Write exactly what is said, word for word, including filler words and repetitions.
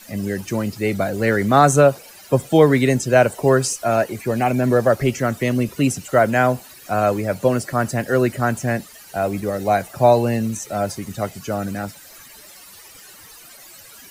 and we are joined today by Larry Mazza. Before we get into that, of course, uh, if you are not a member of our Patreon family, please subscribe now. Uh, we have bonus content, early content. Uh, we do our live call-ins, uh, so you can talk to John and ask.